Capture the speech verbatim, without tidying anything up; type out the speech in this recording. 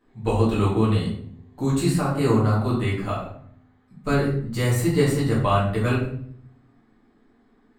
بہت لوگوں نے کوچیساکے اونا کو دیکھا، پر جیسے جیسے جاپان ڈیولپ